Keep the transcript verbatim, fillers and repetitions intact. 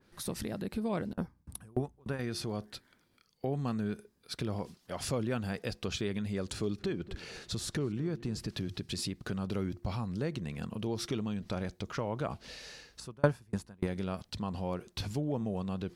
Så Fredrik, hur var det nu? Jo, och det är ju så att om man nu skulle ha, ja, följa den här ettårsregeln helt fullt ut, så skulle ju ett institut i princip kunna dra ut på handläggningen, och då skulle man ju inte ha rätt att klaga. Så därför finns det en regel att man har två månader